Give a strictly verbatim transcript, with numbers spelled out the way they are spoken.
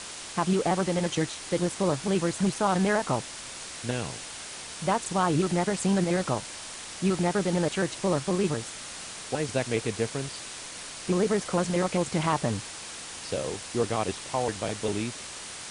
Have you ever been in a church that was full of believers who saw a miracle? No. That's why you've never seen a miracle. You've never been in a church full of believers. Why does that make a difference? Believers cause miracles to happen. So, your God is powered by belief?